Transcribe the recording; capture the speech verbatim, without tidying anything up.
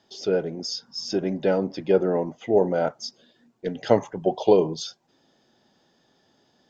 settings, sitting down together on floor mats in comfortable clothes.